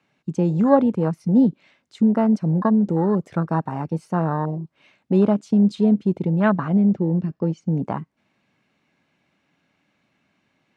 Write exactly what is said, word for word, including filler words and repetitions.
이제 유월이 되었으니 중간 점검도 들어가 봐야겠어요. 매일 아침 지엠피 들으며 많은 도움 받고 있습니다.